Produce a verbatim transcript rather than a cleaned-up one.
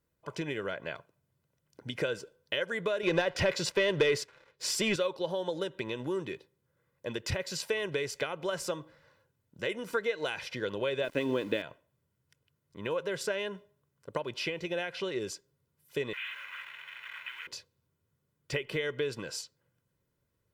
opportunity right now because everybody in that Texas fan base sees Oklahoma limping and wounded. And the Texas fan base, God bless them, they didn't forget last year and the way that thing went down. You know what they're saying? They're probably chanting it actually is, finish it. Take care of business.